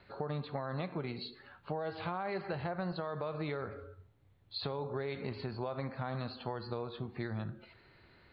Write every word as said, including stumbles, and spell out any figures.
according to our iniquities. For as high as the heavens are above the earth, so great is His loving kindness towards those who fear Him.